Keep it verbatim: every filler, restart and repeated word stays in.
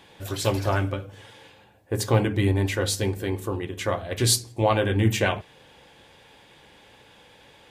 for some time, but it's going to be an interesting thing for me to try. I just wanted a new challenge.